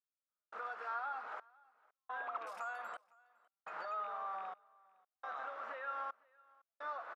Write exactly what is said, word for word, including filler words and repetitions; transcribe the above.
들어오세요.